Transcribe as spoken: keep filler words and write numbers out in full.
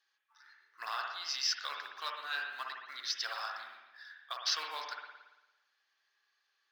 V mládí získal důkladné humanitní vzdělání a absolvoval tak